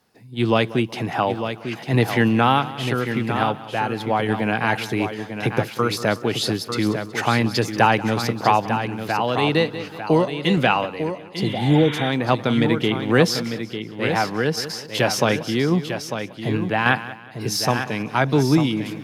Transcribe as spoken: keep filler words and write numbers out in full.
you likely can help. And if you're not sure if you can help, that is why you're going to actually take the first step, which is to try and just diagnose the problem and validate it or invalidate it. So you are trying to help them mitigate risk. They have risks just like you. And that is something I believe